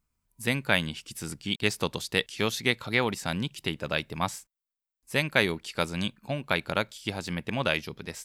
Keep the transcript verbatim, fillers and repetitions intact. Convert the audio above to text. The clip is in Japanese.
前回に引き続きゲストとして清重影織さんに来ていただいてます。前回を聞かずに今回から聞き始めても大丈夫です。